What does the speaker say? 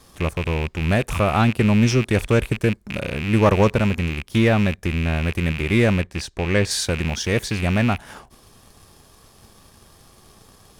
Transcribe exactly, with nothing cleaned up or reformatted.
αυτό το, του μέτρ, αν και νομίζω ότι αυτό έρχεται ε, λίγο αργότερα με την ηλικία, με την, με την εμπειρία, με τις πολλές δημοσιεύσεις. Για μένα